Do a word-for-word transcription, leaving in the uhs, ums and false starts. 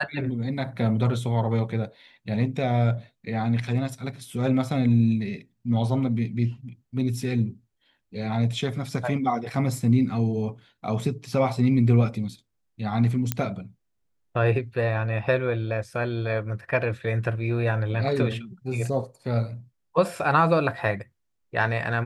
حاجة بما انك مدرس لغه عربيه وكده، يعني انت، يعني خليني اسالك السؤال مثلا اللي معظمنا بي- بي- بنتسال، يعني انت شايف نفسك فين بعد خمس سنين او او ست سبع سنين من دلوقتي مثلا، يعني في المستقبل؟ طيب يعني حلو السؤال المتكرر في الانترفيو، يعني اللي انا كنت ايوه بشوفه كتير. بالظبط فعلا. بص انا عاوز اقول لك حاجه. يعني انا